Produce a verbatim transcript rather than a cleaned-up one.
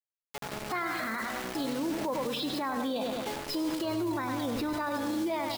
大喊，你如果不是教练，今天录完影就到医院